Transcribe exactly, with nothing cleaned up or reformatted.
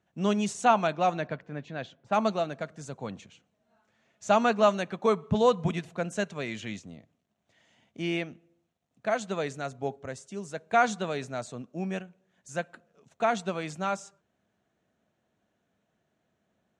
Но не самое главное, как ты начинаешь. Самое главное, как ты закончишь. Самое главное, какой плод будет в конце твоей жизни. И каждого из нас Бог простил, за каждого из нас Он умер, за в каждого из нас